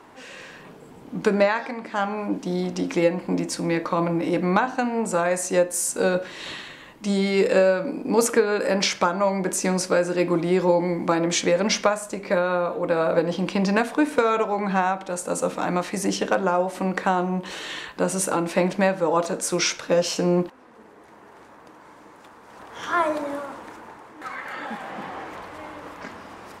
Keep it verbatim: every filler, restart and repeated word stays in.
bemerken kann, die die Klienten, die zu mir kommen, eben machen, sei es jetzt äh, die äh, Muskelentspannung bzw. Regulierung bei einem schweren Spastiker oder wenn ich ein Kind in der Frühförderung habe, dass das auf einmal viel sicherer laufen kann, dass es anfängt, mehr Worte zu sprechen. Hallo.